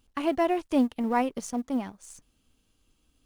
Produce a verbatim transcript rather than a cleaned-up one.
I had better think and write of something else."